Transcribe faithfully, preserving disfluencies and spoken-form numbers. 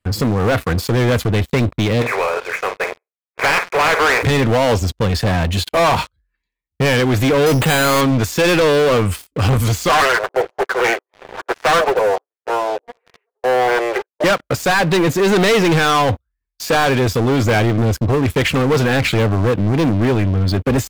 a similar reference. So maybe that's where they think the edge was or something. Vast library and painted walls this place had. Just, oh, man, it was the old town, the citadel of, of the Sarn. The Sarn. Uh, and yep, a sad thing. It's, it's amazing how sad it is to lose that, even though it's completely fictional. It wasn't actually ever written. We didn't really lose it, but it's